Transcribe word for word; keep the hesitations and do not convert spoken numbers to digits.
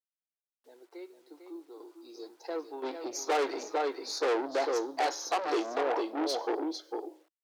Navigating to Google is terribly exciting, so let's add something more useful.